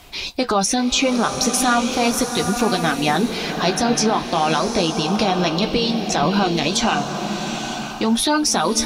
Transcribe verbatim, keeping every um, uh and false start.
一個身穿藍色衫啡色短褲嘅男人喺周梓樂墮樓地點嘅另一邊走向矮牆，用雙手